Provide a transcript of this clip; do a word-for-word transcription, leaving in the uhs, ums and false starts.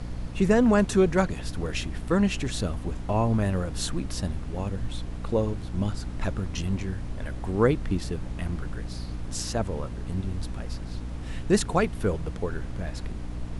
She then went to a druggist, where she furnished herself with all manner of sweet-scented waters, cloves, musk, pepper, ginger, and a great piece of ambergris, several other Indian spices. This quite filled the porter's basket.